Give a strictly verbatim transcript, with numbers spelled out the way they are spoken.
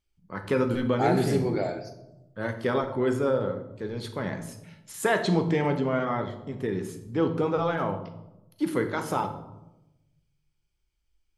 A queda do Líbano, Alhos e enfim, bugalhos. é aquela coisa que a gente conhece. Sétimo tema de maior interesse: Deltan Dallagnol, que foi caçado.